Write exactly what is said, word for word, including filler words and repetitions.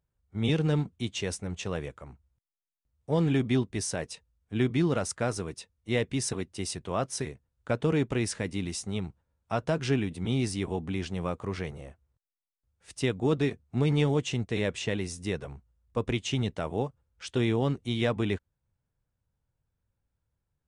мирным и честным человеком. Он любил писать, любил рассказывать и описывать те ситуации, которые происходили с ним, а также людьми из его ближнего окружения. В те годы мы не очень-то и общались с дедом, по причине того, что и он, и я были